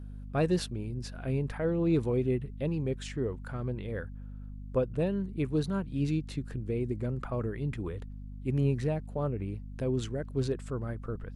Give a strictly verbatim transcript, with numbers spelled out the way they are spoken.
By this means I entirely avoided any mixture of common air, but then it was not easy to convey the gunpowder into it in the exact quantity that was requisite for my purpose.